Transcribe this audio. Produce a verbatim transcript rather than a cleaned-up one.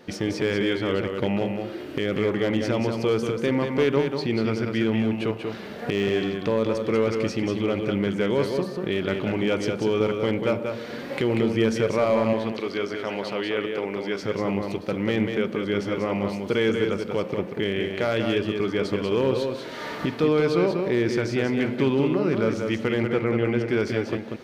Licencia de Dios, a ver cómo eh, reorganizamos todo este tema, pero sí nos ha servido mucho eh, todas las pruebas que hicimos durante el mes de agosto. Eh, la comunidad se pudo dar cuenta que unos días cerrábamos, otros días dejamos abierto, unos días cerramos totalmente, otros días cerramos tres de las cuatro eh, calles, otros días solo dos, y todo eso eh, se hacía en virtud, uno, de las diferentes reuniones que se hacían con